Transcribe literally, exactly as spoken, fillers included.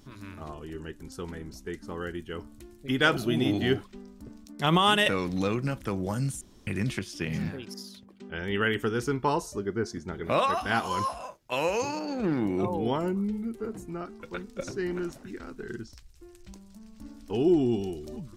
Mm-hmm. Oh, you're making so many mistakes already, Joe. B-dubs, we need you. I'm on it. So loading up the ones. Interesting. Nice. And you ready for this impulse? Look at this. He's not going to expect oh. that one. Oh. One that's not quite the same as the others. Oh.